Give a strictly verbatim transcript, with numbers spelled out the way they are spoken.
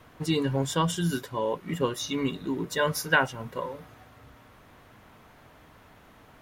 进红烧狮子头、芋头西米露、姜丝大肠头